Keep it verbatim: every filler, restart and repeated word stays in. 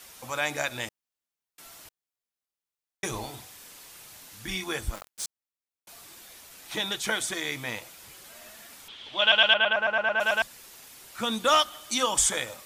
but I ain't got name. Will be with us. Can the church say amen? Conduct yourself